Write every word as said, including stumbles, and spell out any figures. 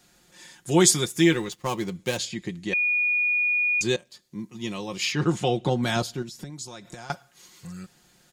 Voice of the Theater was probably the best you could get. It, you know, a lot of Shure vocal masters, things like that.